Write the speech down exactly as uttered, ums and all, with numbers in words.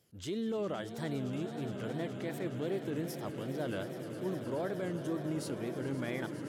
जिल्लो राजधानींनी internet cafe बरे तरेन स्थापन जाल्यात, पूण ब्रॉडबँड जोडणी सगळेकडेन मेळना.